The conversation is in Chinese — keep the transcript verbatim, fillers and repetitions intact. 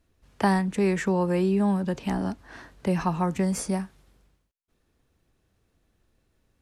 但这也是我唯一拥有的甜了，得好好珍惜啊。